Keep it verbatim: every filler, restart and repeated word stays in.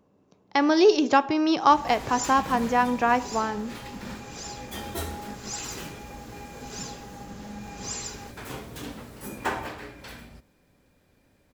Emily is dropping me off at Pasir Panjang Drive one.